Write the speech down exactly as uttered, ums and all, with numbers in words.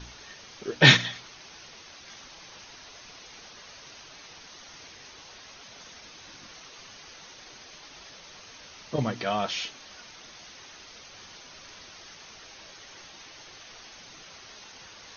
Oh my gosh.